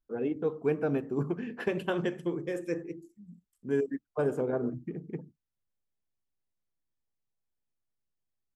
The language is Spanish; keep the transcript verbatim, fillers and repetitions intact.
Alvarito, cuéntame tú, cuéntame tú este, necesito para desahogarme.